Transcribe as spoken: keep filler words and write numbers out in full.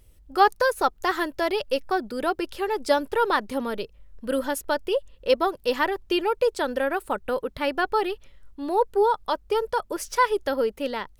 ଗତ ସପ୍ତାହାନ୍ତରେ ଏକ ଦୂରବୀକ୍ଷଣ ଯନ୍ତ୍ର ମାଧ୍ୟମରେ ବୃହସ୍ପତି ଏବଂ ଏହାର ତିନୋଟି ଚନ୍ଦ୍ରର ଫଟୋ ଉଠାଇବା ପରେ ମୋ ପୁଅ ଅତ୍ୟନ୍ତ ଉତ୍ସାହିତ ହୋଇଥିଲା।